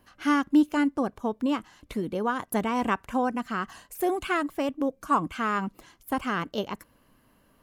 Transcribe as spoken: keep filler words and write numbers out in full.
หากมีการตรวจพบเนี่ยถือได้ว่าจะได้รับโทษนะคะซึ่งทาง Facebook ของทางสถานเอกอัคร